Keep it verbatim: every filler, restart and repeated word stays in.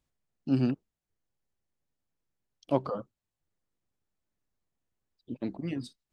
Uhum. Ok. Não conheço.